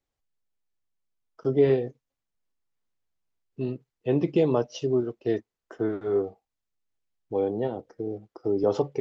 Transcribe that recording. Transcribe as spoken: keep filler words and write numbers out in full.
그게, 음, 엔드게임 마치고 이렇게 그, 뭐였냐, 그, 그 여섯